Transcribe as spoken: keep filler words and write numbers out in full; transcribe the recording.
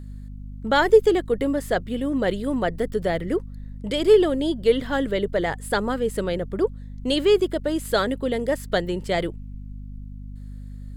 బాధితుల కుటుంబ సభ్యులు మరియు మద్దతుదారులు డెర్రీలోని గిల్డ్హాల్ వెలుపల సమావేశమైనప్పుడు నివేదికపై సానుకూలంగా స్పందించారు.